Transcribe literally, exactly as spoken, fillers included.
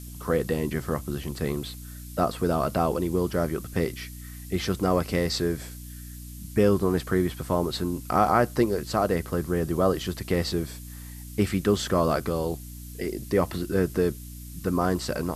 create danger for opposition teams. That's without a doubt, and he will drive you up the pitch. It's just now a case of building on his previous performance, and I, I think that Saturday played really well. It's just a case of if he does score that goal, it, the opposite, the, the the mindset, and not